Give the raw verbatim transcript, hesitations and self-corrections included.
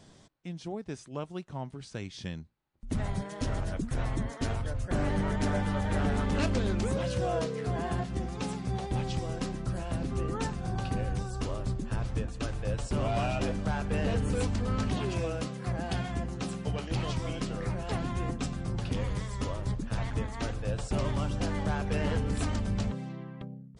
Enjoy this lovely conversation. Happens. Watch what happens. Watch what happens. Who cares what happens when there's so much that happens? Watch what happens. Watch what happens. Who cares what happens when there's so much that happens?